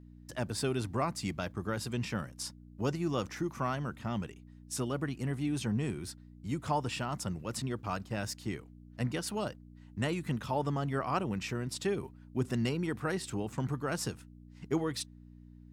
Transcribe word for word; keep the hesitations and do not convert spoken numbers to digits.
This episode is brought to you by Progressive Insurance. Whether you love true crime or comedy, celebrity interviews or news, you call the shots on what's in your podcast queue. And guess what? Now you can call them on your auto insurance too with the Name Your Price tool from Progressive. It works.